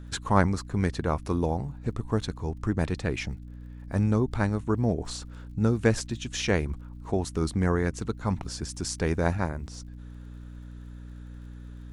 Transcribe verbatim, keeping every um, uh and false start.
This crime was committed after long, hypocritical premeditation, and no pang of remorse, no vestige of shame caused those myriads of accomplices to stay their hands.